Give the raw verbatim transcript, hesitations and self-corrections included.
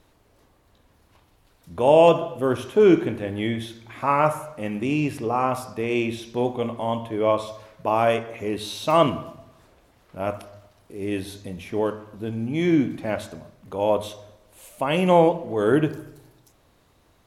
God, verse two continues, hath in these last days spoken unto us by his Son. That is, in short, the New Testament. God's final word